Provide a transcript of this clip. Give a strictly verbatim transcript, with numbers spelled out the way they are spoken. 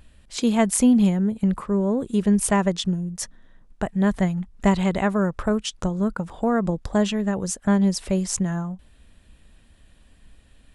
She had seen him in cruel, even savage moods, but nothing that had ever approached the look of horrible pleasure that was on his face now.